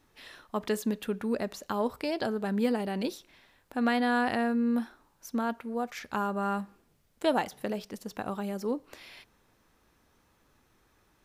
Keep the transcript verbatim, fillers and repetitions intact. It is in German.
Ob das mit To-Do-Apps auch geht, also bei mir leider nicht, bei meiner ähm, Smartwatch, aber wer weiß, vielleicht ist das bei eurer ja so.